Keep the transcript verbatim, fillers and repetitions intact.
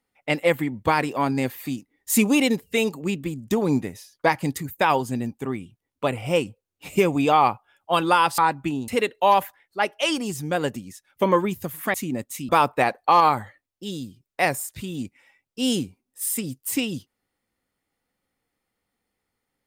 and everybody on their feet. See, we didn't think we'd be doing this back in two thousand three, but hey, here we are on Live Podbean. Hit it off like eighties melodies from Aretha Franklin T about that R E S P E C T.